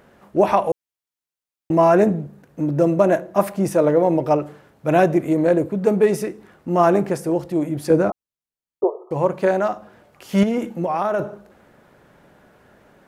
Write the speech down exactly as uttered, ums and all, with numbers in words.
waxa maalin dambana afkiisa lagama maqal banaadir iyo meel ku dambeysay maalin kasta waqti uu iibsada ka hor keena kii mucaarad